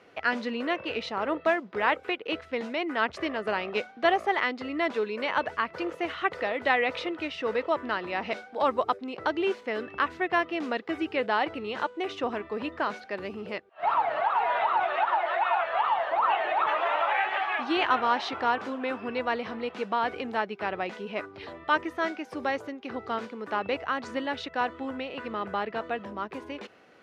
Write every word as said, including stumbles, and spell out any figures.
Angelina के इशारों पर ब्रैड पिट एक फिल्म में नाचते नजर आएंगे। दरअसल एंजेलिना जोली ने अब एक्टिंग से हटकर डायरेक्शन के शोबे को अपना लिया है और वो अपनी अगली फिल्म अफ्रीका के मरकजी किरदार के लिए अपने शोहर को ही कास्ट कर रही हैं। ये आवाज शिकारपुर में होने वाले हमले के बाद इमदादी कार्रवाई की है। पाकिस्तान के सूबा सिंध के हुकाम के मुताबिक आज जिला शिकारपुर में एक इमाम बारगाह पर धमाके से